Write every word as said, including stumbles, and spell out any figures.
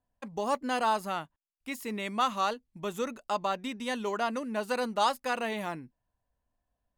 ਮੈਂ ਬਹੁਤ ਨਾਰਾਜ਼ ਹਾਂ ਕਿ ਸਿਨੇਮਾ ਹਾਲ ਬਜ਼ੁਰਗ ਆਬਾਦੀ ਦੀਆਂ ਲੋੜਾਂ ਨੂੰ ਨਜ਼ਰਅੰਦਾਜ਼ ਕਰ ਰਹੇ ਹਨ।